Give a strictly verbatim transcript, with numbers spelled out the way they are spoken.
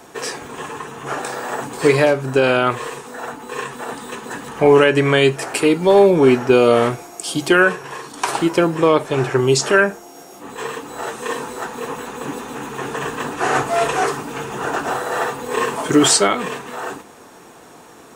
We have the already made cable with the heater, heater block and thermistor. Prusa.